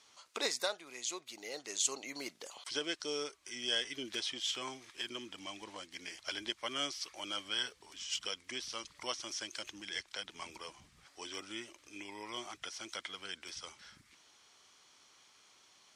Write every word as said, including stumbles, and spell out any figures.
président du réseau guinéen des zones humides. Vous savez qu'il y a une destruction énorme de mangroves en Guinée. À l'indépendance, on avait jusqu'à deux cents, trois cent cinquante mille hectares de mangroves. Aujourd'hui, nous roulons entre cent quatre-vingts et deux cents.